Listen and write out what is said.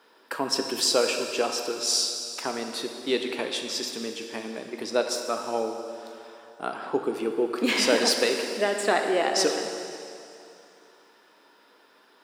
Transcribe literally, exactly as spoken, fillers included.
concept of social justice come into the education system in Japan then? Because that's the whole uh, hook of your book, so to speak. That's right, yeah. So,